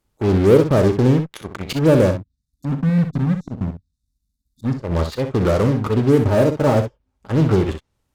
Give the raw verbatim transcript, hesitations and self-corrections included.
courier फारीकणी चुकीची जाल्या ही समस्या सुदारूंक गरजे भायर त्रास आनी गैरसोय